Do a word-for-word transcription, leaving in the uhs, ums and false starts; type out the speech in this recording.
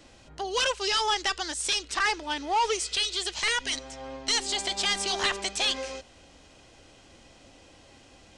But what if we all end up on the same timeline where all these changes have happened? That's just a chance you'll have to take.